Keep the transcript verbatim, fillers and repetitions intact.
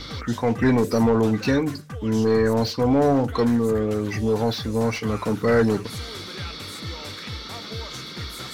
plus complet, notamment le week-end. Mais en ce moment, comme euh, je me rends souvent chez ma compagne,